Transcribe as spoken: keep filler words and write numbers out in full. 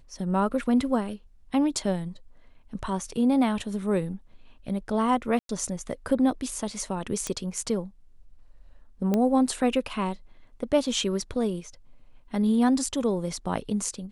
So Margaret went away and returned, and passed in and out of the room in a glad restlessness that could not be satisfied with sitting still. The more wants Frederick had, the better she was pleased, and he understood all this by instinct.